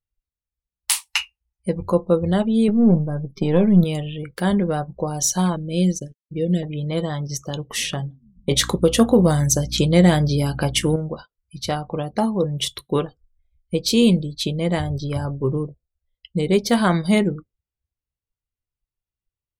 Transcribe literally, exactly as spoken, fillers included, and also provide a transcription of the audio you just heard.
Ebikopo bina by'eibumba bitaire orunyiriri kandi babikwasa aha meeza byona biine erangi zitarikushushana. Ekikopo ky'okubanza kiine erangi ya kacungwa, ekyakurataho nikitukura, ekindi kiine erangi ya bururu reero ekyaha muheru